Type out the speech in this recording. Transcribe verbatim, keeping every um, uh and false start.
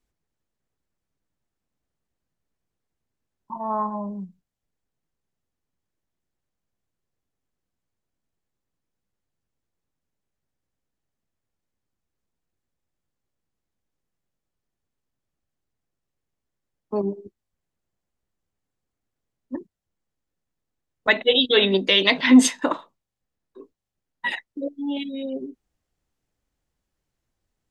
ああ、うん。渡り鳥みたいな感じの。へえ。